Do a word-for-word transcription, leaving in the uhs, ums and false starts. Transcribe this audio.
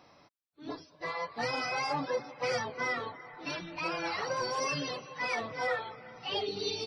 مصطفى مصطفى منبع المصطفى